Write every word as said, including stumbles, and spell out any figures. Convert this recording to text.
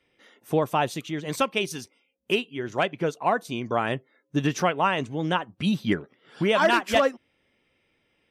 four, five, six years, in some cases, eight years, right? Because our team, Brian, the Detroit Lions, will not be here. We have our not Detroit- yet...